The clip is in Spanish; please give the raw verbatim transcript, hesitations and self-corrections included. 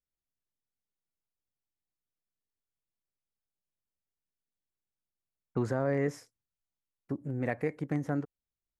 Tú sabes, tú- mira que aquí pensando.